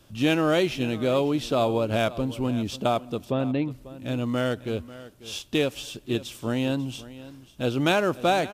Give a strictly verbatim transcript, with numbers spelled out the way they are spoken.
Generation ago, we saw what happens when you stop the funding and America stiffs its friends. As a matter of fact,